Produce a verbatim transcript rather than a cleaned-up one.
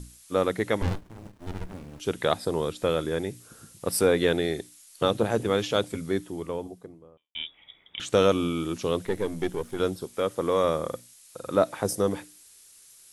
لا لا كيكه مع شركه احسن واشتغل يعني. بس يعني انا طول حياتي معلش قاعد في البيت، واللي هو ممكن ما اشتغل شغلانه كده كده من البيت وفريلانس وبتاع، فاللي هو لا حاسس ان انا